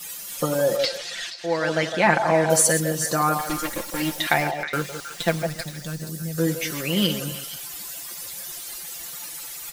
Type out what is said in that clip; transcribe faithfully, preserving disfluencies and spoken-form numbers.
But, or like, yeah, all of a sudden this dog who's like a brave tiger, temperamental dog that would never dream